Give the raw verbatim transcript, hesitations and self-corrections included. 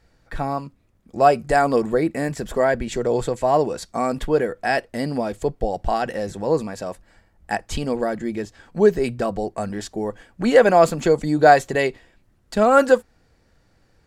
com. Like, download, rate, and subscribe. Be sure to also follow us on Twitter at N Y Football Pod, as well as myself at Tino Rodriguez with a double underscore. We have an awesome show for you guys today. Tons of